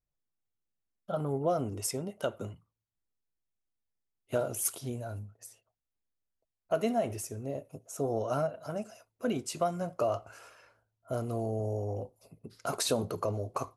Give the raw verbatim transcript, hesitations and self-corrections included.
あの、ワンですよね、多分。いや、好きなんですよ。あ、出ないですよね。そう、あ、あれがやっぱり一番なんか、あのーアクションとかもか